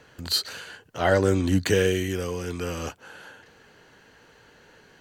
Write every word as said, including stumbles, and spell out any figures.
It's Ireland, U K, you know, and uh,